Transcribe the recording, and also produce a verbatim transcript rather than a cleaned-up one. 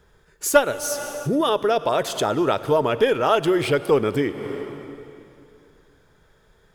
સરસ! હું આપણા પાઠ ચાલુ રાખવા માટે રાહ જોઈ શકતો નથી.